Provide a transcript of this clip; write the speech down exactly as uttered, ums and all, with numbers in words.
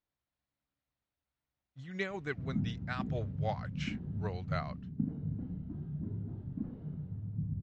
You know that when the Apple Watch rolled out,